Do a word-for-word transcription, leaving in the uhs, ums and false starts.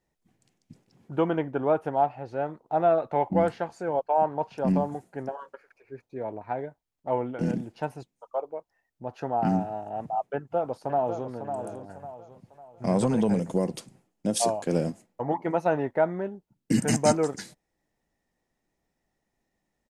دومينيك دلوقتي معاه الحزام. انا توقعي الشخصي هو طبعا ماتش يعتبر ممكن نوعا ما خمسين خمسين ولا حاجه، او التشانسز متقاربه ماتشه مع مع بنتا، بس انا اظن انا اظن انا اظن دومينيك برضه نفس اه الكلام. وممكن مثلا يكمل فين بالور